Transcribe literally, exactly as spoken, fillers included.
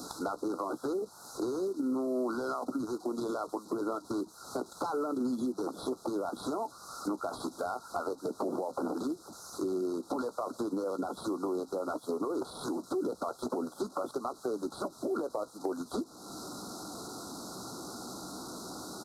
la prévention et nous l'emprise qu'on est là pour présenter un calendrier des opérations, nous cassons ça avec les pouvoirs publics et tous les partenaires nationaux et internationaux et surtout les partis politiques, parce que ma fait élection pour les partis politiques.